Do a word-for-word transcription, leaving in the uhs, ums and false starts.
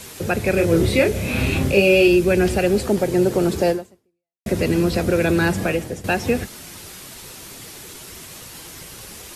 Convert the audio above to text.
Parque Revolución, eh, y bueno, estaremos compartiendo con ustedes las actividades que tenemos ya programadas para este espacio.